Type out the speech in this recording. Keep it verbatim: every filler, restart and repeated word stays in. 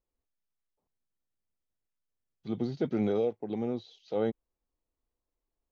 Pues le pusiste emprendedor, por lo menos saben.